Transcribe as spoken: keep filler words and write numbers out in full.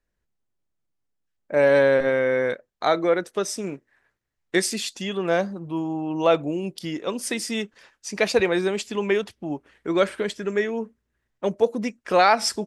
É, agora, tipo assim, esse estilo, né, do Lagoon, que eu não sei se se encaixaria, mas é um estilo meio, tipo, eu gosto porque é um estilo meio, é um pouco de clássico